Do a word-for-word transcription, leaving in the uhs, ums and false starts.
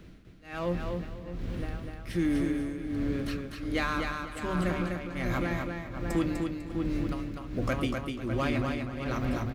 แล้วคือทายาช่วงแรกเนี่ยครับคุณคุณคุณปกติหรือว่ายังไม่รับ